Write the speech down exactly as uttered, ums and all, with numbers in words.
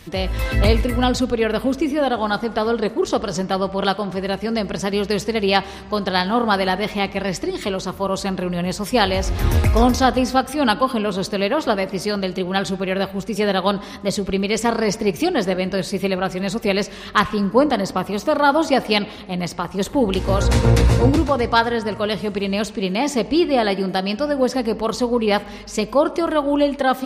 El Tribunal Superior de Justicia de Aragón ha aceptado el recurso presentado por la Confederación de Empresarios de Hostelería contra la norma de la D G A que restringe los aforos en reuniones sociales. Con satisfacción acogen los hosteleros la decisión del Tribunal Superior de Justicia de Aragón de suprimir esas restricciones de eventos y celebraciones sociales a cincuenta en espacios cerrados y a cien en espacios públicos. Un grupo de padres del Colegio Pirineos Pirinés se pide al Ayuntamiento de Huesca que por seguridad se corte o regule el tráfico